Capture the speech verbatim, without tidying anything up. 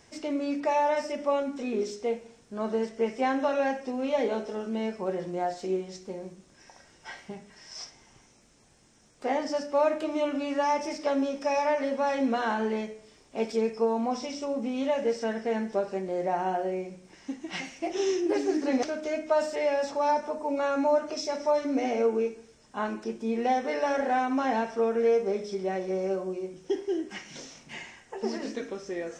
Es que mi cara se pone triste, no despreciando a la tuya y otros mejores me asisten. Pensas porque me olvidaches que a mi cara le va mal, eche como si subiera de sargento a general. Desde estrangeiro te paseas guapo con amor que xa foi meu, aunque ti leve la rama e a flor leve chilla eu. ¿Cómo que te paseas?